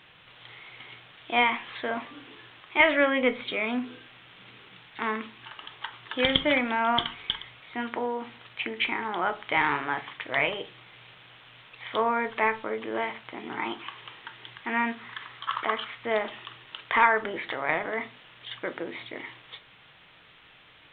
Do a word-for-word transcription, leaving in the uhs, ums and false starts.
Yeah, so it has really good steering. Um, here's the remote. Simple two-channel up, down, left, right, forward, backward, left, and right. And then that's the power boost or whatever, super booster.